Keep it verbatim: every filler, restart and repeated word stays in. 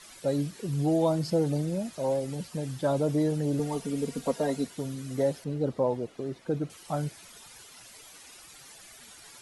भाई वो आंसर नहीं है, और मैं इसमें ज़्यादा देर नहीं लूँगा क्योंकि मेरे को पता है कि तुम गैस नहीं कर पाओगे, तो इसका जो आंसर